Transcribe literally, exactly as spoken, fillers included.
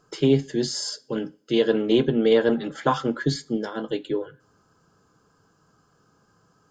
Tethys und deren Nebenmeeren in flachen küstennahen Regionen.